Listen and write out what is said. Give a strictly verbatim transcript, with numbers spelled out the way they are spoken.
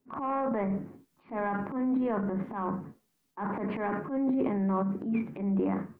called the Cherrapunji of the South, after Cherrapunji in northeast India.